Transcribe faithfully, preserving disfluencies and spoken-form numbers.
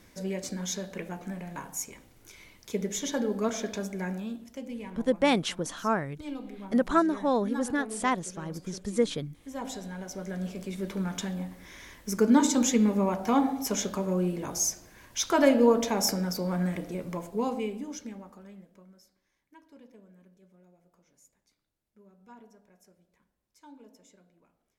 rozwijać nasze prywatne relacje. Kiedy przyszedł gorszy czas dla niej, wtedy ja But the bench was hard, and upon the whole he was not satisfied with his position. Zawsze znalazła dla nich jakieś wytłumaczenie. Z godnością przyjmowała to, co szykował jej los. Szkoda jej było czasu na złą energię, bo w głowie już miała kolejny pomysł, na który tę energię wolała wykorzystać. Była bardzo pracowita, ciągle coś robiła.